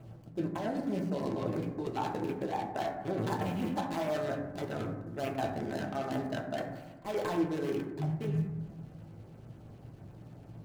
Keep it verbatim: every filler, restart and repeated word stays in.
The only thing for the lawyers schools I could be for that, but I, I am, I don't rank up in the online stuff, but I, I really, I think